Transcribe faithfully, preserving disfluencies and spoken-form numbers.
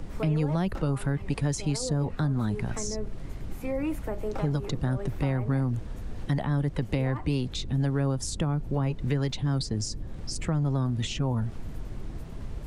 And you like Beaufort because he's so unlike us. He looked about the bare room, and out at the bare beach and the row of stark white village houses strung along the shore.